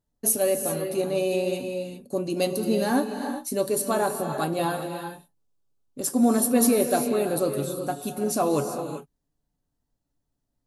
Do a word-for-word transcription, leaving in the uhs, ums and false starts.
Nuestra arepa no tiene condimentos ni nada, sino que es para acompañar. Es como una especie de taco de nosotros, taquito en sabor.